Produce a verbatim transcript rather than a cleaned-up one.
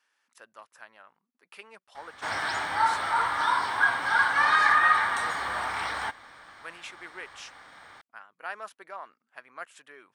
said D'Artagnan. The king apologized. When he should be rich. Ah, but I must be gone, having much to do.